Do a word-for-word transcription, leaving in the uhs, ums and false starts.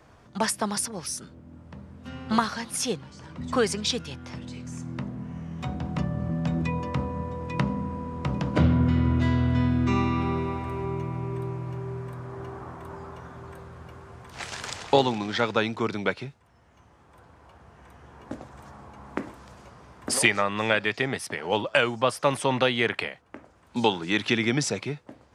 бастамасы болсын. Маған сен, көзің жетеді. Олыңның жағдайын көрдің бәке? Синанның әдет емес пе? Ол әу бастан сонда ерке. Бұл еркелік емес, әке?